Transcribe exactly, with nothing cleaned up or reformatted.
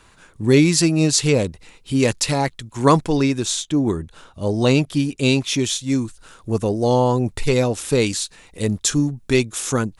Raising his head, he attacked grumpily the steward, a lanky, anxious youth with a long, pale face and two big front